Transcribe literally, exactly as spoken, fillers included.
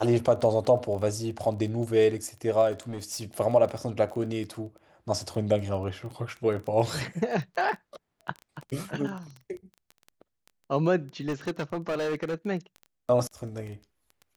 aller pas de temps en temps pour, vas-y, prendre des nouvelles, et cetera. Et tout, mais si vraiment la personne, je la connais et tout. Non, c'est trop une dinguerie en vrai, je crois que je pourrais pas en vrai. En mode, tu laisserais ta femme parler avec un autre mec? Non, c'est trop une dinguerie.